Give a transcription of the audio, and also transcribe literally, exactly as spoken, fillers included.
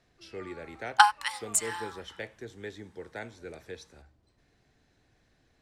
solidaritat són dos dels aspectes més importants de la festa.